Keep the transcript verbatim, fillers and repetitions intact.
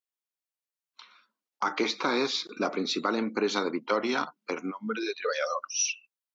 Aquesta és la principal empresa de Vitòria per nombre de treballadors.